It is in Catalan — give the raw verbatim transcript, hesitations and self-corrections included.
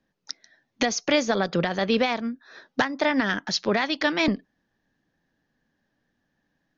Després de l'aturada d'hivern, va entrenar esporàdicament.